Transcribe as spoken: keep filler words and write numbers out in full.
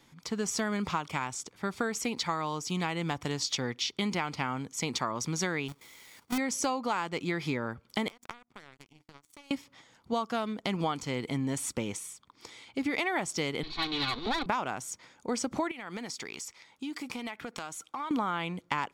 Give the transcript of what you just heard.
to the Sermon Podcast for First Saint Charles United Methodist Church in downtown Saint Charles, Missouri. We are so glad that you're here, and it's our prayer that you feel safe, welcome, and wanted in this space. If you're interested in finding out more about us or supporting our ministries, you can connect with us online at